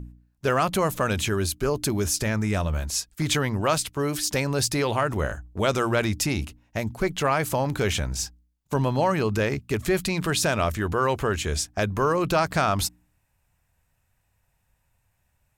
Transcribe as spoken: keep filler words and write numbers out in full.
Their outdoor furniture is built to withstand the elements, featuring rust-proof stainless steel hardware, weather-ready teak, and quick-dry foam cushions. For Memorial Day, get fifteen percent off your Burrow purchase at burrow dot com.